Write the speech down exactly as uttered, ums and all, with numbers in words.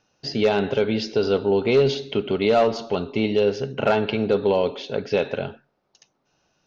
Hi ha entrevistes a bloguers, tutorials, plantilles, rànquing de blogs, etcètera.